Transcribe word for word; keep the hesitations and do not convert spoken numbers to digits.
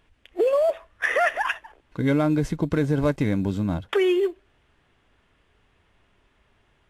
Nu! Că eu l-am găsit cu prezervative în buzunar. Păi...